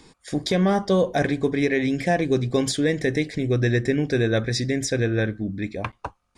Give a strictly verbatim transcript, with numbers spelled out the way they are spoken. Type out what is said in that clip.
Fu chiamato a ricoprire l'incarico di consulente tecnico delle tenute della Presidenza della Repubblica.